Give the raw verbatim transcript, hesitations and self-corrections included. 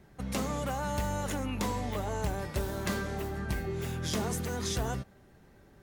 Тұрағың болады жастық шақ